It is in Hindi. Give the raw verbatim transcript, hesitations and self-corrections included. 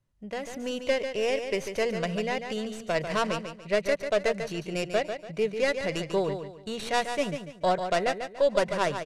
दस मीटर एयर पिस्टल महिला टीम स्पर्धा में रजत पदक जीतने पर दिव्या थडिकोल, ईशा सिंह और पलक को बधाई।